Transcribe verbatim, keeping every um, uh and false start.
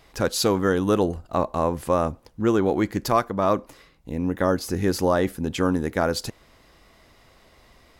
touched so very little of, of uh, really what we could talk about in regards to his life and the journey that God has taken.